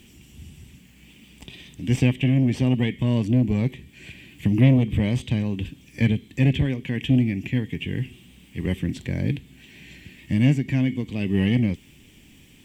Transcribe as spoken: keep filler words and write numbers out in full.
This afternoon we celebrate Paul's new book from Greenwood Press titled Edit- Editorial Cartooning and Caricature, a Reference Guide. And as a comic book librarian,